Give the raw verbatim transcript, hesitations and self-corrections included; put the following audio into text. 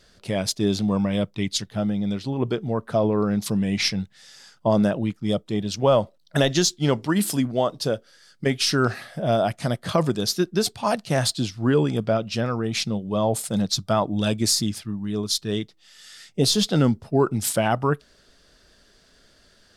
podcast is and where my updates are coming. And there's a little bit more color or information on that weekly update as well. And I just, you know, briefly want to make sure uh, I kind of cover this. Th- this podcast is really about generational wealth, and it's about legacy through real estate. It's just an important fabric.